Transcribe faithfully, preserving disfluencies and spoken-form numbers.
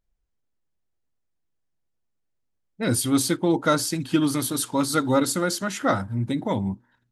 É, se você colocar cem quilos nas suas costas agora, você vai se machucar. Não tem como.